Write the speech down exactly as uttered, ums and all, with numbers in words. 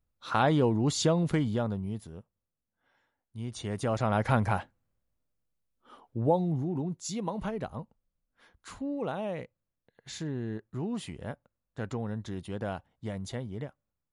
还有如香妃一样的女子，你且叫上来看看。汪如龙急忙拍掌，出来是如雪，这众人只觉得眼前一亮，